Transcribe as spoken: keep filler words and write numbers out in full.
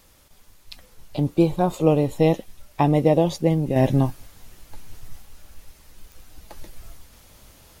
Empieza a florecer a mediados de invierno.